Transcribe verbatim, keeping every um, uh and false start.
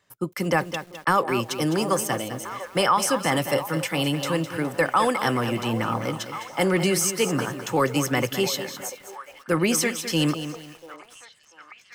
who conduct outreach in legal settings may also benefit from training to improve their own M O U D knowledge and reduce stigma toward these medications. The research team